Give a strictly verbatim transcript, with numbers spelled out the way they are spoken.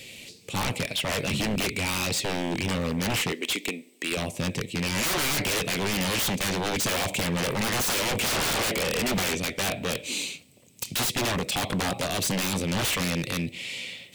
podcast, right? Like, you can get guys who, you know, are in ministry, but you can be authentic, you know. And I get it, like, you know, there's some things that we would say off camera that we're not going to say on camera, like uh, anybody's like that, but just being able to talk about the ups and downs of ministry and, and